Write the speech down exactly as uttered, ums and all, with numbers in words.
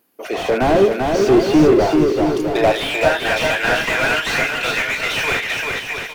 profesional se cierra la Liga Nacional de Baloncesto de Venezuela.